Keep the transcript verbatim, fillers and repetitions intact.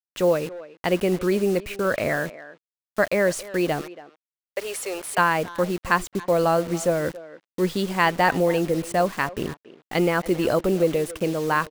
joy at again breathing the pure air, for air is freedom. But he soon sighed, for he passed before La Reserve, where he had that morning been so happy, and now through the open windows came the laughter